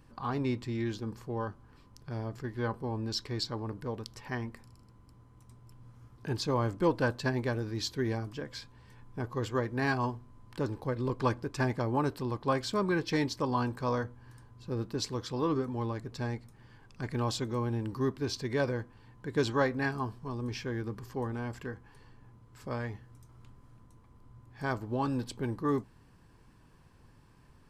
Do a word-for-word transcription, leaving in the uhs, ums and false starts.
I need to use them for. Uh, for example, in this case, I want to build a tank. And so I've built that tank out of these three objects. Now, of course, right now, it doesn't quite look like the tank I want it to look like, so I'm going to change the line color so that this looks a little bit more like a tank. I can also go in and group this together, because right now, well, let me show you the before and after. If I have one that's been grouped,